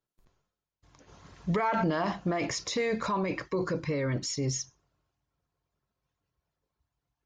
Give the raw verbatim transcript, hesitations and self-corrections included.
Radner makes two comic book appearances.